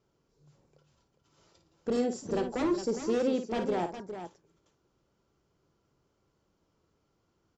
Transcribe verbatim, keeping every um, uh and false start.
Принц Дракон все серии подряд.